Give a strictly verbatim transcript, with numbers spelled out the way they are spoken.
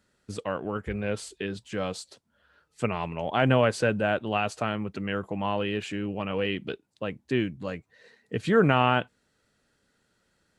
artwork in this is just phenomenal. I know I said that the last time with the Miracle Molly issue one oh eight, but like, dude, like if you're not